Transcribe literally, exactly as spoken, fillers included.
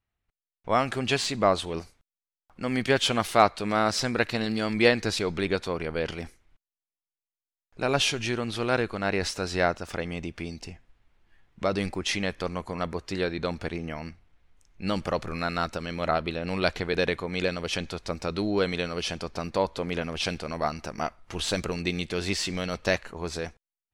Ho anche un Jesse Baswell. Non mi piacciono affatto, ma sembra che nel mio ambiente sia obbligatorio averli. La lascio gironzolare con aria estasiata fra i miei dipinti. Vado in cucina e torno con una bottiglia di Dom Pérignon. Non proprio un'annata memorabile, nulla a che vedere con millenovecentottantadue, millenovecentottantotto, millenovecentonovanta, ma pur sempre un dignitosissimo Enoteck José.